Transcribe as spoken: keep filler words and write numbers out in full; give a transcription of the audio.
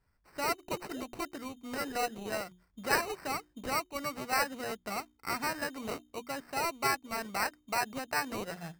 सब कुछ लिखित रूप में ल लिया, जाहि सँ जँ कोनो विवाद होय तऽ अहाँ लग में ओकर सब बात मानबाक बाध्यता नहीं रहे।